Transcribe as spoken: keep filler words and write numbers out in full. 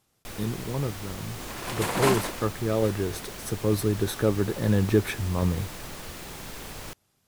In one of them, the Polish archaeologist supposedly discovered an Egyptian mummy.